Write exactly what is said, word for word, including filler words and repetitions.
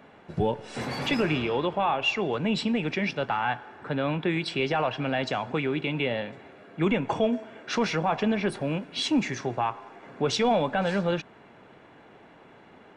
博，这个理由的话，是我内心的一个真实的答案。可能对于企业家老师们来讲，会有一点点，有点空。说实话，真的是从兴趣出发。我希望我干的任何的事。